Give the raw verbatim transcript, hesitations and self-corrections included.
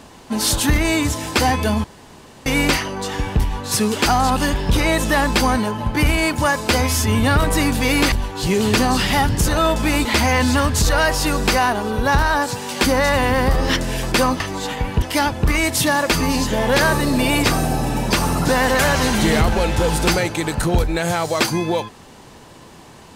The streets that don't be, to all the kids that wanna be what they see on T V. You don't have to be, had no choice, you gotta lie, yeah. Don't copy, try to be better than me, better than me. Yeah, I wasn't supposed to make it according to how I grew up.